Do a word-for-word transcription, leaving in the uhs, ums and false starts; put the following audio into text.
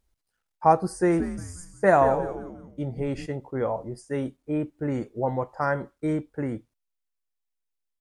How to say spell in Haitian Creole? You say apple. One more time, apple.